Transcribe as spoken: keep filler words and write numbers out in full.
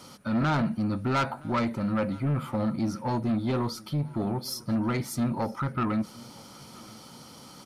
A man in a black, white and red uniform is holding yellow ski poles and racing or preparing.